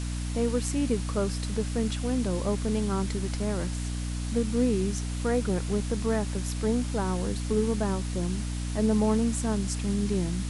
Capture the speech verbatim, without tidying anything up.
They were seated close to the French window opening onto the terrace. The breeze, fragrant with the breath of spring flowers, blew about them, and the morning sun streamed in.